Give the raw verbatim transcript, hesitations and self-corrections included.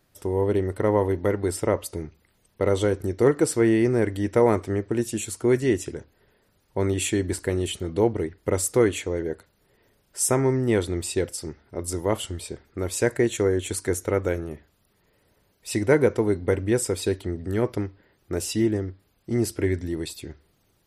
во время кровавой борьбы с рабством, поражает не только своей энергией и талантами политического деятеля. Он еще и бесконечно добрый, простой человек, с самым нежным сердцем, отзывавшимся на всякое человеческое страдание. Всегда готовый к борьбе со всяким гнетом, насилием и несправедливостью.